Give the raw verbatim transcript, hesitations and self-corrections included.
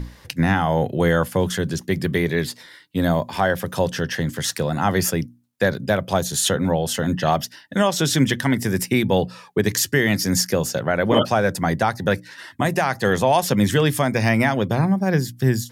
now where folks are this big debaters, you know, hire for culture, train for skill. And obviously that that applies to certain roles, certain jobs. And it also assumes you're coming to the table with experience and skill set, right? I wouldn't right. apply that to my doctor. But like, my doctor is awesome. He's really fun to hang out with, but I don't know about his his